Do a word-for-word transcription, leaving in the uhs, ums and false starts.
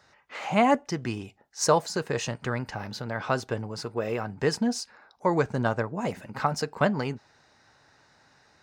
had to be self-sufficient during times when their husband was away on business or with another wife, and consequently,